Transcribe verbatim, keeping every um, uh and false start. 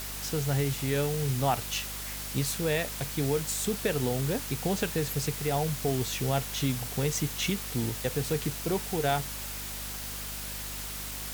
na região norte. Isso é a keyword super longa e com certeza se você criar um post, um artigo com esse título, e a pessoa que procurar